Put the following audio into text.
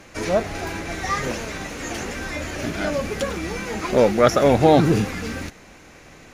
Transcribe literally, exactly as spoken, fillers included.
Oh, berasa oh home.